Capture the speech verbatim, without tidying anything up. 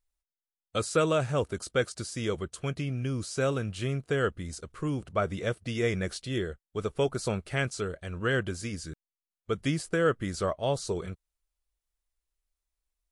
Acela Health expects to see over twenty new cell and gene therapies approved by the F D A next year, with a focus on cancer and rare diseases. But these therapies are also in